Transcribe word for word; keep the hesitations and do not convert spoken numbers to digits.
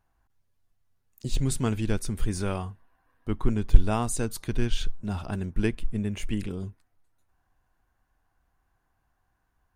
Ich muss mal wieder zum Friseur, bekundete Lars selbstkritisch nach einem Blick in den Spiegel.